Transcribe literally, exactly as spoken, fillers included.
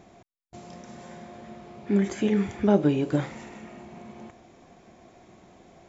мультфильм баба яга